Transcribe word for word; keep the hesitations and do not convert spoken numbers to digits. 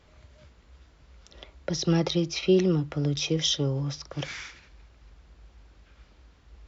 посмотреть фильмы получившие оскар